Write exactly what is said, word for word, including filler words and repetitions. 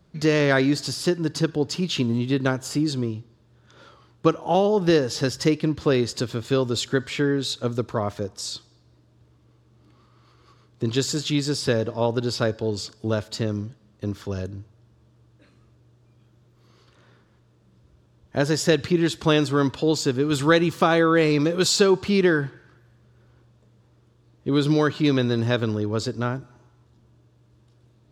day I used to sit in the temple teaching, and you did not seize me. But all this has taken place to fulfill the scriptures of the prophets." Then just as Jesus said, all the disciples left him and fled. As I said, Peter's plans were impulsive. It was ready, fire, aim. It was so Peter. It was more human than heavenly, was it not?